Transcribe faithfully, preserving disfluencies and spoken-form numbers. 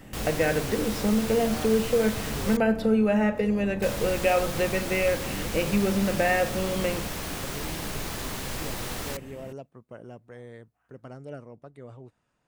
I gotta do so. Make a long story short. Remember I told you what happened when a, when a guy was living there and he was in the bathroom and. Llevar la, la, preparando la ropa que vas a usar.